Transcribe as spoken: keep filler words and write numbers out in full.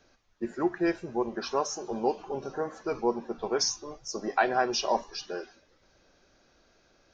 Die Flughäfen wurden geschlossen und Notunterkünfte wurden für Touristen sowie Einheimische aufgestellt.